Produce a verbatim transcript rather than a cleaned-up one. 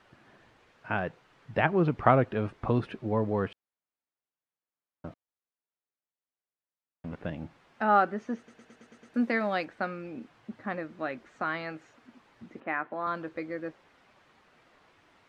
Uh, that was a product of post-World War thing. Oh, this is... Isn't there, like, some kind of, like, science decathlon to figure this